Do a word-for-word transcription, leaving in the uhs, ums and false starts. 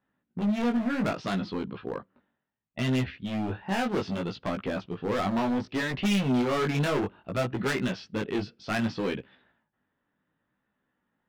maybe you haven't heard about Sinusoid before. And if you have listened to this podcast before, I'm almost guaranteeing you already know about the greatness that is Sinusoid.